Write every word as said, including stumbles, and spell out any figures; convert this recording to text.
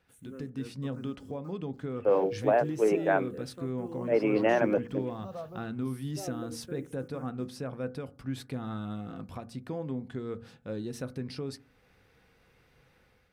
de peut-être définir deux, trois mots. Donc, euh, je vais te laisser, euh, parce que, encore une fois, je suis plutôt un, un novice, un spectateur, un observateur plus qu'un pratiquant. Donc, il euh, euh, y a certaines choses